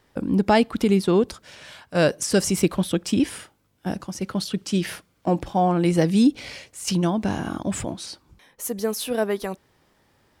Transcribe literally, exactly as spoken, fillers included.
Ne pas écouter les autres, euh, sauf si c'est constructif. Euh, quand c'est constructif, on prend les avis. Sinon, bah, on fonce. C'est bien sûr avec un